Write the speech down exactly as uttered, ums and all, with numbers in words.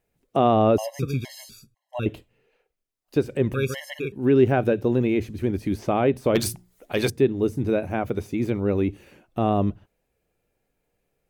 Uh, like just embrace it, really have that delineation between the two sides. So I just I just didn't listen to that half of the season really. Um,